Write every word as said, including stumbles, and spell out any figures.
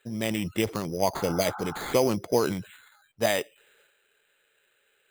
many different walks of life, but it's so important that